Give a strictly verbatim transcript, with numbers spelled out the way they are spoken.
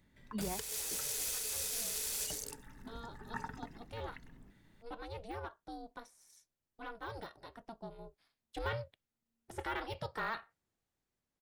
Iya. Uh, Oke okay lah, namanya dia waktu pas ulang tahun nggak nggak ke tokomu. Cuman sekarang itu kak,